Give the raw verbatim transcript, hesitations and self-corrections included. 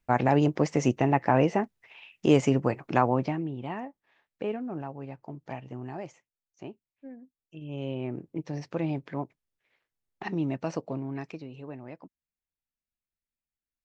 llevarla bien puestecita en la cabeza y decir, bueno, la voy a mirar, pero no la voy a comprar de una vez, ¿sí? Mm. Em, entonces, por ejemplo, a mí me pasó con una que yo dije, bueno, voy a comprar